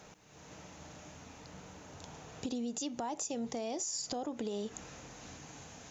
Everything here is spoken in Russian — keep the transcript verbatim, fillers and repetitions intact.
переведи бате мтс сто рублей